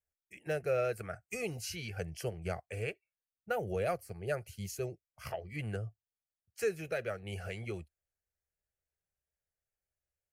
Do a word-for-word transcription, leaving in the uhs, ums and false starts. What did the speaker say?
那个怎么运气很重要，诶，那我要怎么样提升好运呢？这就代表你很有